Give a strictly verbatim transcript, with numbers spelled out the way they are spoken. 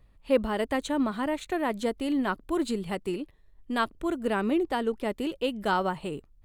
हे भारताच्या महाराष्ट्र राज्यातील नागपूर जिल्ह्यातील नागपूर ग्रामीण तालुक्यातील एक गाव आहे.